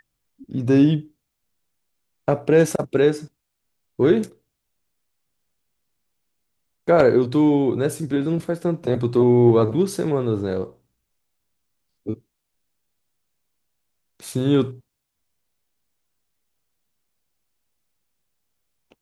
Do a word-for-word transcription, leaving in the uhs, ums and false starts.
E daí, a pressa, a pressa. Oi? Cara, eu tô nessa empresa não faz tanto tempo, eu tô há duas semanas nela. Eu- Sim, eu,